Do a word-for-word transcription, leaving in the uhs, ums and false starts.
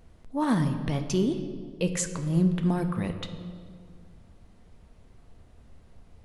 "Why, Betty?" exclaimed Margaret.